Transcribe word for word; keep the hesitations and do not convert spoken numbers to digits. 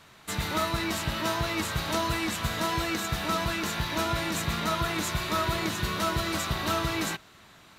Release, release, release, release, release, release, release, release, release, release.